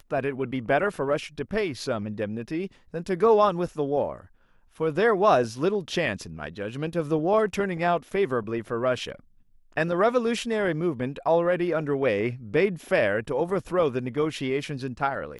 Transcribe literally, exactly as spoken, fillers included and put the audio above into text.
that it would be better for Russia to pay some indemnity than to go on with the war, for there was little chance, in my judgment, of the war turning out favorably for Russia, and the revolutionary movement already underway bade fair to overthrow the negotiations entirely.